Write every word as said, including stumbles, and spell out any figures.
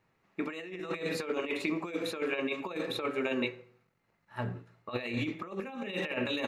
ఇప్పుడు ఏదో ఇది ఒక ఎపిసోడ్, నెక్స్ట్ ఇంకో ఎపిసోడ్ చూడండి, ఇంకో ఎపిసోడ్ చూడండి. ఒక ఈ ప్రోగ్రామ్ రిలేటెడ్ అంటలే